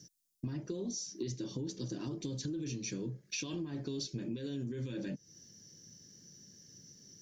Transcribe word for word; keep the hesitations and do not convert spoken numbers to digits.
Michaels is the host of the outdoor television show Shawn Michaels' McMillan River Adventures.